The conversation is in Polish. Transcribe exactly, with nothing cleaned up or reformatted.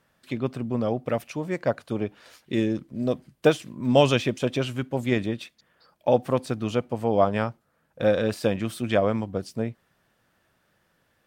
Trybunału Praw Człowieka, który no, też może się przecież wypowiedzieć o procedurze powołania sędziów z udziałem obecnej